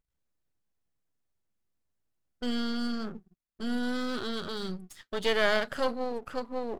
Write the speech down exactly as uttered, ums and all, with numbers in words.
嗯嗯嗯嗯，我觉得客户客户